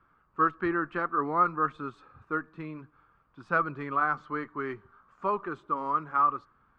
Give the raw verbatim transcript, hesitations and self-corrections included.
First Peter chapter one, verses thirteen to seventeen. Last week we focused on how to